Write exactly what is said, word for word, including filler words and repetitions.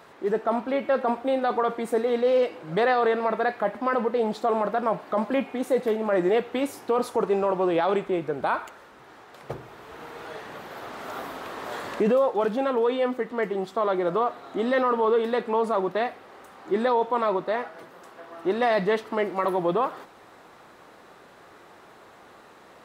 ಇದು ಕಂಪ್ಲೀಟ್ ಕಂಪ್ನಿಯಿಂದ ಕೊಡೋ ಪೀಸಲ್ಲಿ ಇಲ್ಲಿ ಬೇರೆಯವ್ರು ಏನು ಮಾಡ್ತಾರೆ ಕಟ್ ಮಾಡಿಬಿಟ್ಟು ಇನ್ಸ್ಟಾಲ್ ಮಾಡ್ತಾರೆ. ನಾವು ಕಂಪ್ಲೀಟ್ ಪೀಸೇ ಚೇಂಜ್ ಮಾಡಿದ್ದೀನಿ. ಪೀಸ್ ತೋರಿಸ್ಕೊಡ್ತೀನಿ ನೋಡ್ಬೋದು ಯಾವ ರೀತಿ ಐತಂತ. ಇದು original O E M fitment install ಆಗಿರೋದು. ಇಲ್ಲೇ ನೋಡ್ಬೋದು, ಇಲ್ಲೇ ಕ್ಲೋಸ್ ಆಗುತ್ತೆ, ಇಲ್ಲೇ ಓಪನ್ ಆಗುತ್ತೆ, ಇಲ್ಲೇ ಅಡ್ಜಸ್ಟ್ಮೆಂಟ್ ಮಾಡ್ಕೋಬೋದು.